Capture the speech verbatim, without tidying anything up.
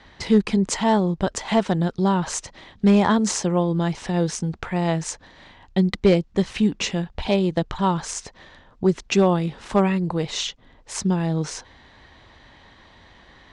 Who can tell but heaven at last may answer all my thousand prayers, and bid the future pay the past with joy for anguish smiles.